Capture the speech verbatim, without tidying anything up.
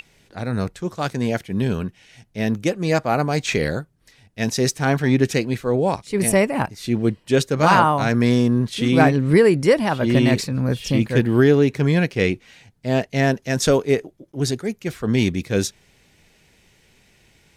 I don't know, two o'clock in the afternoon and get me up out of my chair and say, it's time for you to take me for a walk. She would and say that? She would just about. Wow. I mean, she I really did have she, a connection with Tinker. She could really communicate. And, and, and so it was a great gift for me because